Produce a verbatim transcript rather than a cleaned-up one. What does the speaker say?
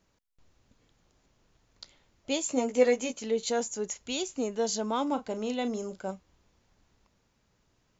песня где родители участвуют в песне и даже мама камиль аминка